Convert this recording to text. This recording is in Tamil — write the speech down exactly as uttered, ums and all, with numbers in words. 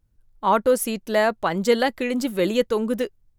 ஆட்டோ சீட்ல பஞ்செல்லாம் கிழிஞ்சு வெளிய தொங்குது.